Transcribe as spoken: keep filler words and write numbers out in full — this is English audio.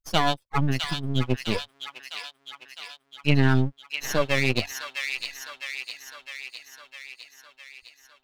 self, I'm going to come and live with you. You know? So there you go.